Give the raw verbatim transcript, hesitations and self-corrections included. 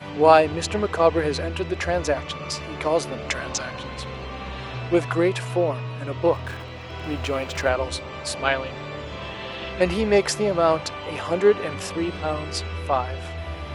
Why, Mister Macabre has entered the transactions. He calls them transactions. With great form in a book, rejoined Traddles, smiling. And he makes the amount a hundred and three pounds five.